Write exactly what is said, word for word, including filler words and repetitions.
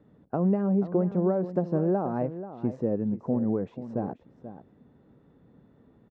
"Oh, now he's oh, going now to roast he's going us to alive," alive, she said in the corner where she sat.